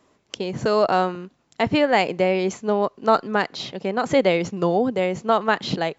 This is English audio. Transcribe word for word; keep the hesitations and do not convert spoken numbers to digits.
okay so um I feel like there is no not much okay not say there is no there is not much like